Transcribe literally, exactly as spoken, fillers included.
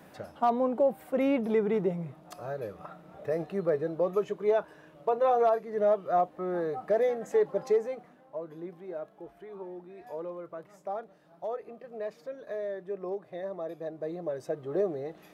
हम उनको free delivery देंगे। अरे वाह, थैंक यू भाईजान, बहुत बहुत शुक्रिया। पंद्रह हज़ार की जनाब आप करें इनसे परचेजिंग और डिलीवरी आपको फ्री होगी ऑल ओवर पाकिस्तान। और इंटरनेशनल जो लोग हैं हमारे बहन भाई हमारे साथ जुड़े हुए हैं,